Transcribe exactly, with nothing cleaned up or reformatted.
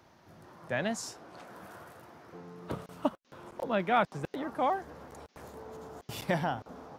Dennis? Oh my gosh, is that your car? Yeah.